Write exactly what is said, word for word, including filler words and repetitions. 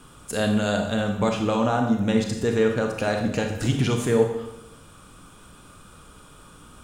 En uh, Barcelona, die het meeste T V-geld krijgen, die krijgen drie keer zoveel